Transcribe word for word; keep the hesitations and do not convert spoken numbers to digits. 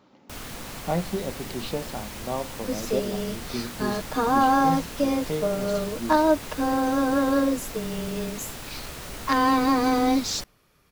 I T applications are now provided like a pocket full of posies. Ash